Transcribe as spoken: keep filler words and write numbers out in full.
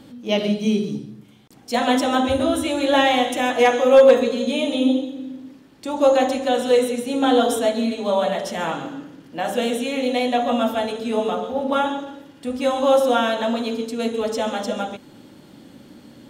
ya vijiji. Chama cha Mapinduzi wilaya ya Korogwe vijijini tuko katika zoezi zima la usajili wa wanachama, na zoezi hili linaenda kwa mafanikio makubwa tukiongozwa na mwenyekiti wetu wa Chama cha Mapinduzi.